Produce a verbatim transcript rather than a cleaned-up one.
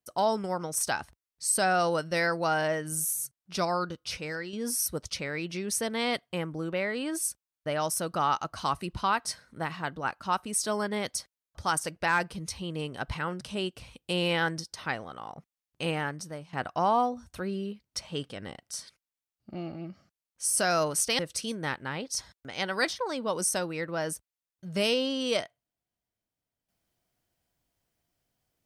It's all normal stuff. So there was jarred cherries with cherry juice in it and blueberries. They also got a coffee pot that had black coffee still in it, a plastic bag containing a pound cake, and Tylenol. And they had all three taken it. Mm. So Stan fifteen that night. And originally what was so weird was they...